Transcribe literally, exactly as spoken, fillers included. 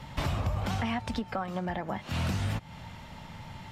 I have to keep going no matter what.